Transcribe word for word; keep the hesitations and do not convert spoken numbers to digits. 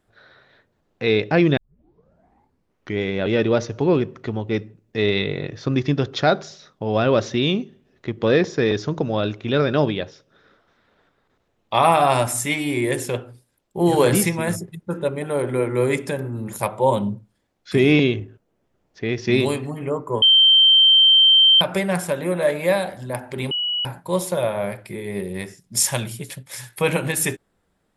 Eh, hay una que había averiguado hace poco que como que eh, son distintos chats o algo así, que podés, eh, son como alquiler de novias. Ah, sí, eso. Es Uh, encima buenísimo. eso, esto también lo, lo, lo he visto en Japón. Que Sí, sí, muy, sí. muy loco. Apenas salió la I A, las primeras cosas que salieron fueron ese.